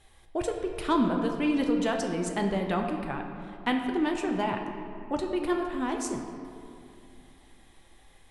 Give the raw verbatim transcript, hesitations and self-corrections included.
What had become of the three little Jutterlys and their donkey cart? And for the matter of that, what had become of Hyacinth?